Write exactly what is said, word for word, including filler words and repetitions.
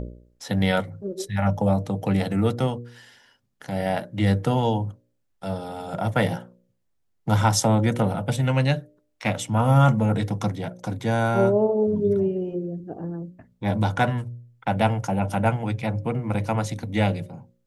Senior senior aku waktu kuliah dulu tuh kayak dia tuh eh, apa ya, nge-hustle gitu loh, apa sih namanya, kayak semangat banget itu kerja kerja Oh gitu. iya, iya, iya. Heeh. Ya bahkan kadang kadang-kadang weekend pun mereka masih kerja gitu.